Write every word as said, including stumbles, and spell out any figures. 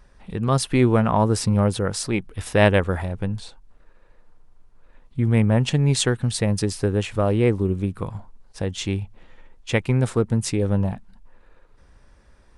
It must be when all the señors are asleep, if that ever happens. You may mention these circumstances to the Chevalier Ludovico, said she, checking the flippancy of Annette.